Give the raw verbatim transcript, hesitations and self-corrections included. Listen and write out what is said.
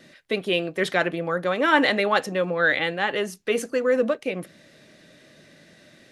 thinking there's got to be more going on, and they want to know more. And that is basically where the book came from.